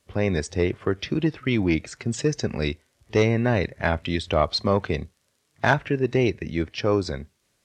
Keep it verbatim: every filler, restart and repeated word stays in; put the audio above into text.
playing this tape for two to three weeks consistently, day and night, after you stop smoking, after the date that you have chosen.